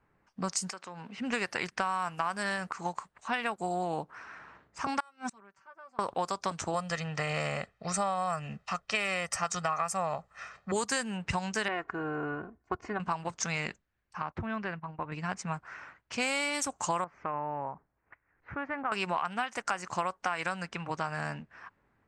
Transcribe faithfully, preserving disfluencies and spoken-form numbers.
너 진짜 좀 힘들겠다. 일단 나는 그거 극복하려고 상담소를 찾아서 얻었던 조언들인데 우선 밖에 자주 나가서 모든 병들의 그 고치는 방법 중에 다 통용되는 방법이긴 하지만 계속 걸었어. 술 생각이 뭐 안 날 때까지 걸었다 이런 느낌보다는